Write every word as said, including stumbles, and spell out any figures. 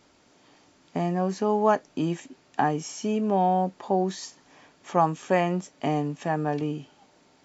and also what if I see more posts from friends and family